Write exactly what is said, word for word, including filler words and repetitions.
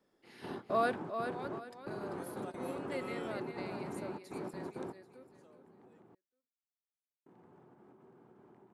और और बहुत अ, सुकून देने वाले हैं ये सब चीज़ें तो।